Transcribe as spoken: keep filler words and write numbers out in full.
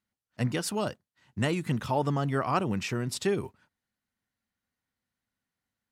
And guess what? Now you can call them on your auto insurance too.